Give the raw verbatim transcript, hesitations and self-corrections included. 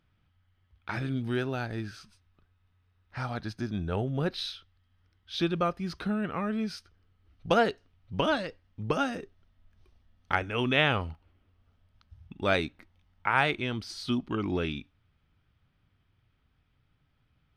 I didn't realize how I just didn't know much shit about these current artists. But, but, but, I know now. Like, I am super late